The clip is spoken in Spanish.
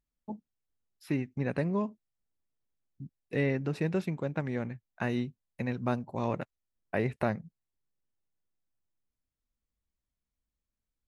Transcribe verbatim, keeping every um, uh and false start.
Sí, mira, tengo eh, doscientos cincuenta millones ahí en el banco ahora. Ahí están.